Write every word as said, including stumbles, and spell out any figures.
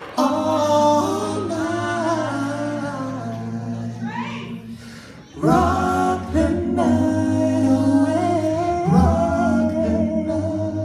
all night. Rock the night away. Rock the night.